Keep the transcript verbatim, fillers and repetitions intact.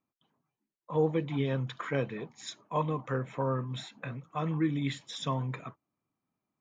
Over the end credits, Ono performs an unreleased song.